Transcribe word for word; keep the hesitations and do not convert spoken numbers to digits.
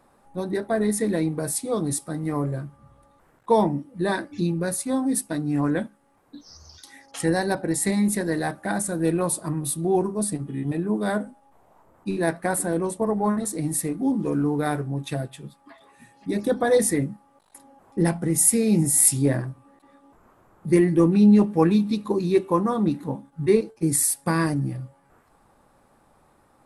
donde aparece la invasión española. Con la invasión española se da la presencia de la Casa de los Habsburgos en primer lugar y la Casa de los Borbones en segundo lugar, muchachos. Y aquí aparece la presencia del dominio político y económico de España.